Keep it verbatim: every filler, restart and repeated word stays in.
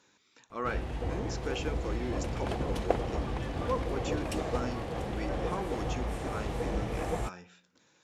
Alright, the next question for you is thought provoking. What would you define, wait, how would you define winning at life?